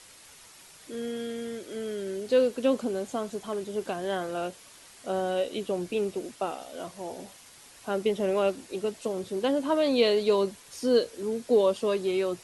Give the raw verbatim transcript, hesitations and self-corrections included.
嗯嗯，这个就可能像是他们就是感染了，呃，一种病毒吧，然后他们变成另外一个种群，但是他们也有自，如果说也有